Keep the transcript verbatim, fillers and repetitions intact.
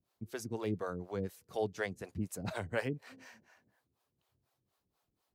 physical labor with cold drinks and pizza, right?